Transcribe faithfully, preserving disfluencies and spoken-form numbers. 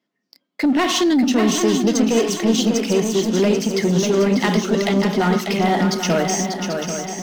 Compassion and Choices litigates patients' cases related to ensuring adequate end-of-life care and choice.